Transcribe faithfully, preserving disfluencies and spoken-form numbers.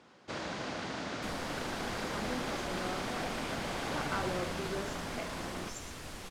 I think personal what are your biggest pet peeves